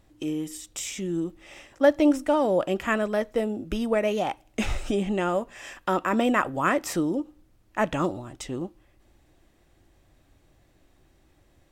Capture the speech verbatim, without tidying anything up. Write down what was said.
is to let things go and kind of let them be where they at. You know, um, I may not want to. I don't want to.